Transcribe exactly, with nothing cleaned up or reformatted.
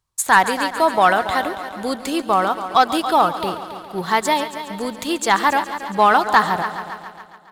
ଶାରୀରିକ ବଳଠାରୁ ବୁଦ୍ଧି ବଳ ଅଧିକ ଅଟେ। କୁହାଯାଏ ବୁଦ୍ଧି ଯାହାର ବଳ ତାହାର।